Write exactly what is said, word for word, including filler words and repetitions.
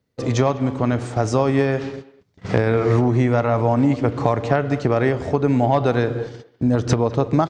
ایجاد میکنه فضای روحی و روانی و کارکردی که برای خود ماها داره این ارتباطات